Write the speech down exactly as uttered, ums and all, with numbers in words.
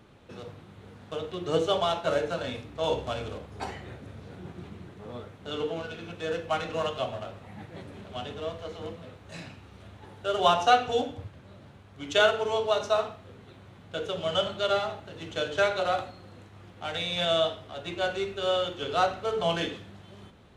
परंतु धचा मार करायचा नाही. हो माणिकराव लोक म्हणले की डायरेक्ट माणिकराव नका म्हणा. माणिकराव तसं होत नाही. तर वाचा, खूप विचारपूर्वक वाचा, त्याचं मनन करा, त्याची चर्चा करा आणि अधिकाधिक जगातलं नॉलेज